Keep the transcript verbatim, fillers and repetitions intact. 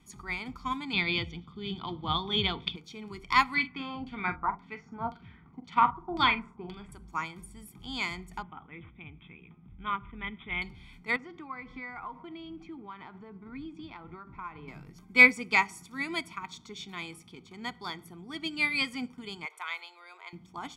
It's grand common areas, including a well laid out kitchen with everything from a breakfast nook to top of the line stainless appliances and a butler's pantry. Not to mention, there's a door here opening to one of the breezy outdoor patios. There's a guest room attached to Shania's kitchen that blends some living areas, including a dining room and plush